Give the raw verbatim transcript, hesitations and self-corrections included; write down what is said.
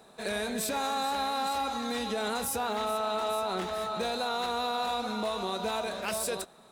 امشب میگه حسن دلم با مادر